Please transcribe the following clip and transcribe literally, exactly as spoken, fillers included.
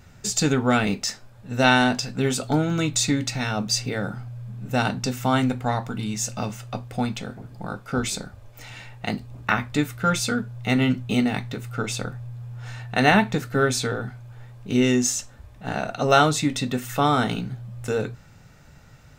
To the right that there's only two tabs here that define the properties of a pointer or a cursor. An active cursor and an inactive cursor. An active cursor is uh, allows you to define the